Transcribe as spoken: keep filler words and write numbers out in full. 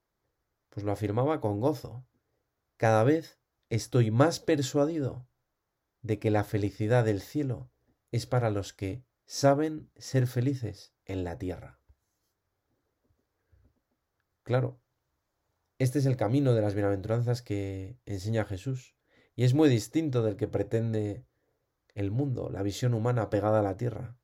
Pues lo afirmaba con gozo. Cada vez estoy más persuadido de que la felicidad del cielo es para los que saben ser felices en la tierra. Claro, este es el camino de las bienaventuranzas que enseña Jesús y es muy distinto del que pretende el mundo, la visión humana pegada a la tierra.